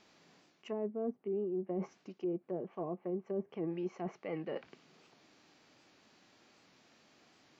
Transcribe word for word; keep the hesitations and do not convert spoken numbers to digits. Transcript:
Drivers being investigated for offences can be suspended.